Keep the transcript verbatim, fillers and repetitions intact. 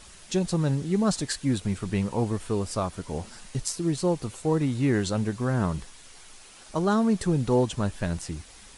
Gentlemen, you must excuse me for being over-philosophical. It's the result of forty years underground. Allow me to indulge my fancy.